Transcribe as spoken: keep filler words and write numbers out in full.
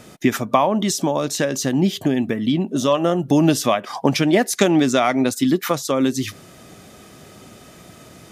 Wir verbauen die Small Cells ja nicht nur in Berlin, sondern bundesweit. Und schon jetzt können wir sagen, dass die Litfaßsäule sich